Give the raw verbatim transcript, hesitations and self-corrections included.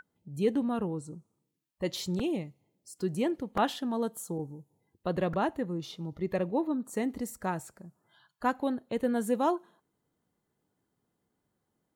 Деду Морозу. Точнее, студенту Паше Молодцову, подрабатывающему при торговом центре «Сказка». Как он это называл,